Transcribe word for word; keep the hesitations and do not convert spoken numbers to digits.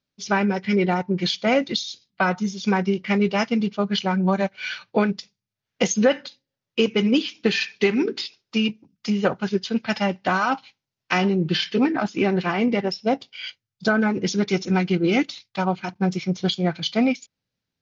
zweimal Kandidaten gestellt. Ich war dieses Mal die Kandidatin, die vorgeschlagen wurde. Und es wird eben nicht bestimmt, die, diese Oppositionspartei darf einen bestimmen aus ihren Reihen, der das wird, sondern es wird jetzt immer gewählt. Darauf hat man sich inzwischen ja verständigt.